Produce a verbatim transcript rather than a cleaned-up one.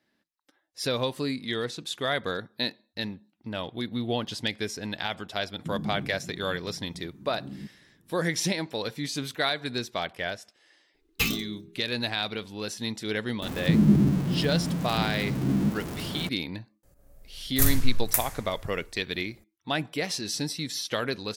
So hopefully you're a subscriber, and, and no, we, we won't just make this an advertisement for a podcast that you're already listening to. But for example, if you subscribe to this podcast, you get in the habit of listening to it every Monday just by repeating, hearing people talk about productivity. My guess is since you've started listening